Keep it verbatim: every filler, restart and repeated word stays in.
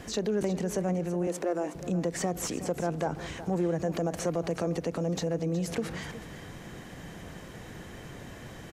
Jeszcze duże zainteresowanie wywołuje sprawa indeksacji. Co prawda mówił na ten temat w sobotę Komitet Ekonomiczny Rady Ministrów.